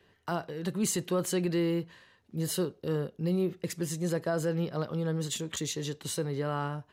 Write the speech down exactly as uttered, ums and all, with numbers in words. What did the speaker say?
A takový situace, kdy něco e, není explicitně zakázaný, ale oni na mě začnou křičet, že to se nedělá.